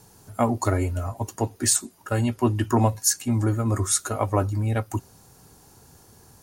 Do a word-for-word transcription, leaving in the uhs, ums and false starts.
a Ukrajina od podpisu údajně pod diplomatickým vlivem Ruska a Vladimíra Putina.